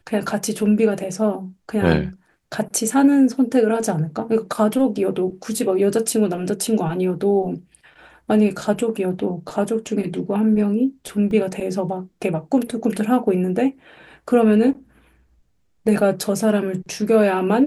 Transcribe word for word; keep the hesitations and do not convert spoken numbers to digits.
그냥 같이 좀비가 돼서 네. 그냥 같이 사는 선택을 하지 않을까? 그러니까 가족이어도 굳이 막 여자친구, 남자친구 아니어도 만약에 가족이어도 가족 중에 누구 한 명이 좀비가 돼서 막 이렇게 막 꿈틀꿈틀 하고 있는데 그러면은 내가 저 사람을 죽여야만